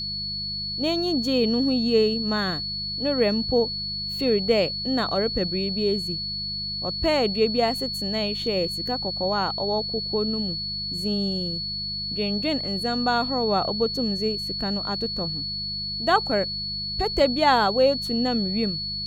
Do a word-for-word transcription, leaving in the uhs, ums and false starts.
N'ani gyee no ho yie maa ne werɛ mpo firi dɛ na ɔrepɛ biribi ezi. Ɔpɛɛ dua bi ase tenae hwɛɛ sika kɔkɔɔ a ɔwɔ kukuo no mu zinn, dwendwen nzɛmba ahorow a obotum dze sika no atotɔ ho. Da kor, pɛtɛ bi a wɔatu nam wim